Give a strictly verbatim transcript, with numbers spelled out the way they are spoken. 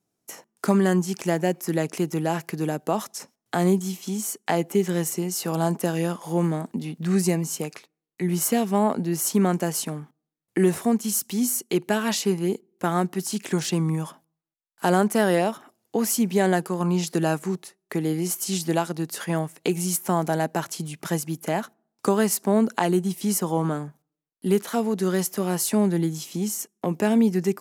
Comme l'indique la date de la clé de l'arc de la porte, un édifice a été dressé sur l'intérieur romain du douzième siècle, lui servant de cimentation. Le frontispice est parachevé par un petit clocher-mur. À l'intérieur, aussi bien la corniche de la voûte que les vestiges de l'arc de triomphe existant dans la partie du presbytère correspondent à l'édifice romain. Les travaux de restauration de l'édifice ont permis de découvrir